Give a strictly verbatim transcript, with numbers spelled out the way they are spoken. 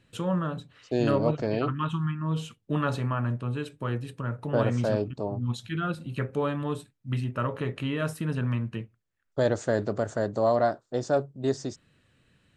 personas, y Sí, nos vamos a ok, quedar más o menos una semana, entonces puedes disponer como de mis horarios perfecto. como vos quieras y que podemos visitar o qué, qué ideas tienes en mente. Perfecto, perfecto. Ahora, esas dieciséis